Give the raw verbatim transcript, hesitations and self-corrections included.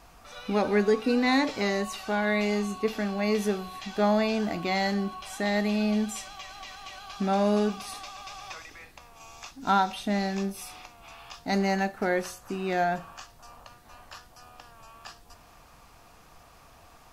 what we're looking at as far as different ways of going. Again, settings, modes, options, and then of course the uh,